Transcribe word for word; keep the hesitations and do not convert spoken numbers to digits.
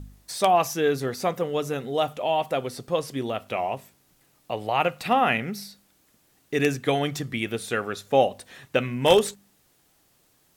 sauces or something wasn't left off that was supposed to be left off, a lot of times it is going to be the server's fault. The most